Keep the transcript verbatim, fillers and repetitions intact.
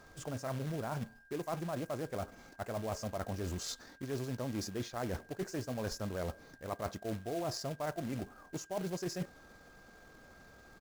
Eles começaram a murmurar pelo fato de Maria fazer aquela, aquela boa ação para com Jesus. E Jesus então disse, deixai-a, por que, que vocês estão molestando ela? Ela praticou boa ação para comigo. Os pobres vocês sempre...